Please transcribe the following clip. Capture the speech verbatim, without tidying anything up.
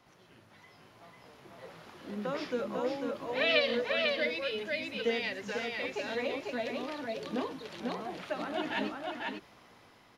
Those the old, the old. Trading, trading land. Is that okay? Great, great, great. No, no. So I'm gonna.